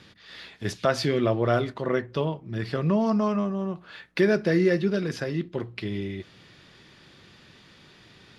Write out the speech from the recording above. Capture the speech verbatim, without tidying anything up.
espacio laboral correcto, me dijeron, no, no, no, no, no, quédate ahí, ayúdales ahí porque